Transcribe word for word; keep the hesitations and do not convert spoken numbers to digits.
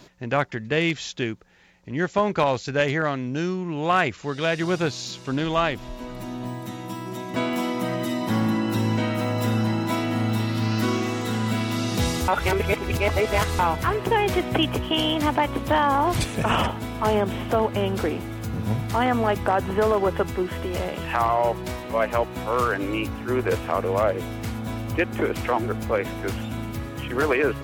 and Doctor Dave Stoop. And your phone calls today here on New Life. We're glad you're with us for New Life. I'm sorry to speak to Kane. How about yourself? Oh, I am so angry. Mm-hmm. I am like Godzilla with a bustier. How do I help her and me through this? How do I get to a stronger place? Because she really is